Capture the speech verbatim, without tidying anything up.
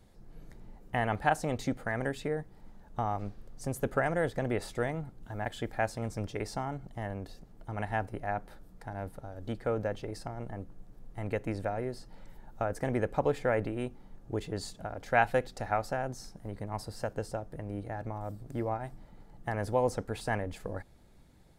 And I'm passing in two parameters here. Um, since the parameter is going to be a string, I'm actually passing in some JSON, and I'm going to have the app kind of uh, decode that JSON and, and get these values. Uh, it's going to be the publisher I D, which is uh, trafficked to house ads, and you can also set this up in the AdMob U I, and as well as a percentage for